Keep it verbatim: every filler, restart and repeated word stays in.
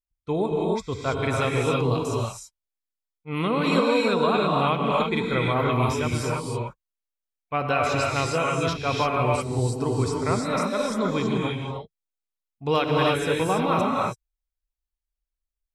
То, что так резануло глаз. Но еловая лава наглухо перекрывала весь обзор. Подавшись назад, Мишка оборвался с другой стороны и осторожно выглянул. Благо на лице была маска.